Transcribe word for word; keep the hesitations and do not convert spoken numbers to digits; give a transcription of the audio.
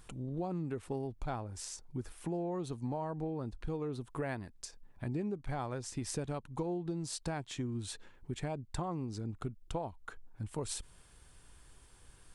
wonderful palace, with floors of marble and pillars of granite. And in the palace he set up golden statues, which had tongues and could talk, and for